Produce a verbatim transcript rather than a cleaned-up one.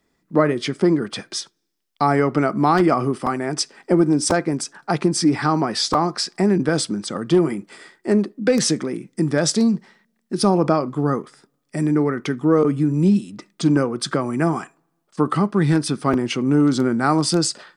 right at your fingertips. I open up my Yahoo Finance, and within seconds, I can see how my stocks and investments are doing. And basically, investing is all about growth. And in order to grow, you need to know what's going on. For comprehensive financial news and analysis,